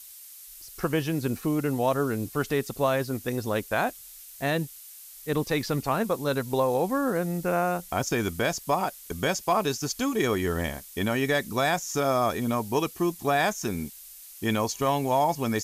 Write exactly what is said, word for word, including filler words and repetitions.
provisions and food and water and first aid supplies and things like that. And it'll take some time, but let it blow over. And uh, I say the best spot, the best spot is the studio you're in. You know, you got glass, uh, you know, bulletproof glass and, you know, strong walls. When they